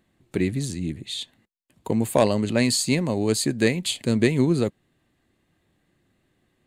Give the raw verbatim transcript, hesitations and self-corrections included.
previsíveis. Como falamos lá em cima, o Ocidente também usa